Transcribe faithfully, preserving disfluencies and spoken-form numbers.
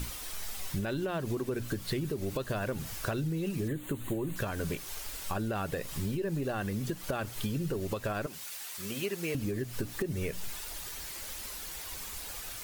நல்லார் ஒருவருக்குச் செய்த உபகாரம் கல்மேல் எழுத்துப் போல் காணுமே. அல்லாத ஈரமிலா நெஞ்சத்தார்க்கு இந்த உபகாரம் நீர்மேல் எழுத்துக்கு நேர்.